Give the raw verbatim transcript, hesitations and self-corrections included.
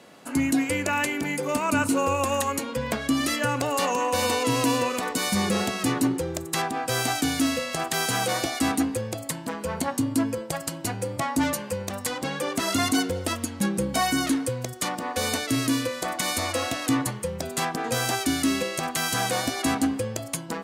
Mi vida y mi corazón, mi amor.